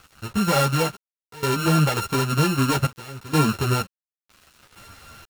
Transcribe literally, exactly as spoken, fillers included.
episodio e non dalle storie di video, perché anche lui come